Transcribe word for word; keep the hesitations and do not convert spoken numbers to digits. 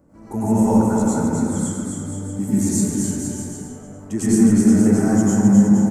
Convoca os amigos e vizinhos, deslizando